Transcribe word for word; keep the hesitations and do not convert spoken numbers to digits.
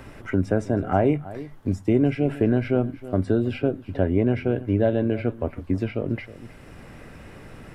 Prinzessin Ai ins Dänische, Finnische, Französische, Italienische, Niederländische, Portugiesische und